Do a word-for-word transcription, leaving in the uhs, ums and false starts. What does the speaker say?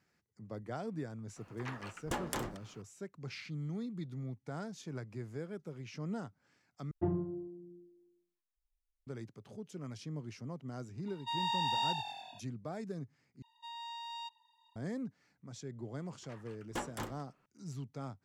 בגרדיאן מספרים על ספר חדש שעוסק בשינוי בדמותה של הגברת הראשונה. על ההתפתחות של הנשים הראשונות מאז הילרי קלינטון ועד ג'יל ביידן, מה שגורם עכשיו לסערה זוטה